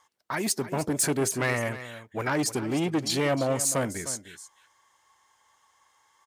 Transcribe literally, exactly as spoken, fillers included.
I used to bump into this man when I used to leave the gym on Sundays.